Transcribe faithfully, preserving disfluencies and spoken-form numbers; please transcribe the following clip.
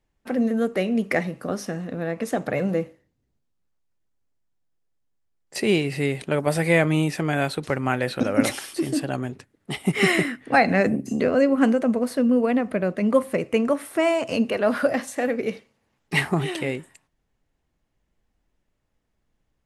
aprendiendo técnicas y cosas, de verdad que se aprende. Sí, sí, lo que pasa es que a mí se me da súper mal eso, la verdad, sinceramente. Bueno, yo dibujando tampoco soy muy buena, pero tengo fe, tengo fe en que lo voy a hacer bien. Ok.